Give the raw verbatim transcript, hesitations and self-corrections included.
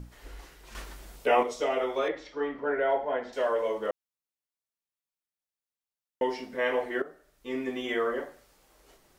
Down the side of the leg, screen printed Alpine Star logo. Motion panel here in the knee area.